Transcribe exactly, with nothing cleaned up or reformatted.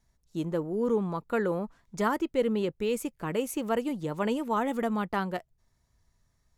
இந்த ஊரும் மக்களும் ஜாதி பெருமைய பேசி கடைசி வரையும் எவனையும் வாழ விட மாட்டாங்க.